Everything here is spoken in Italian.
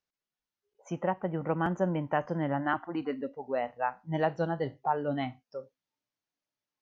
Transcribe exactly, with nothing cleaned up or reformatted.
Si tratta di un romanzo ambientato nella Napoli del dopoguerra, nella zona del Pallonetto.